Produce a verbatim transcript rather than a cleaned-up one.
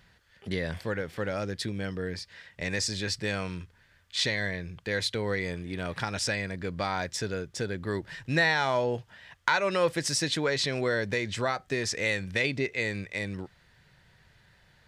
Yeah, for the for the other two members, and this is just them sharing their story and, you know, kind of saying a goodbye to the to the group. Now, I don't know if it's a situation where they dropped this and they did and and